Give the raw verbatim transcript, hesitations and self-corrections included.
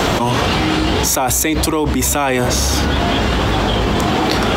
sa Centro Visayas.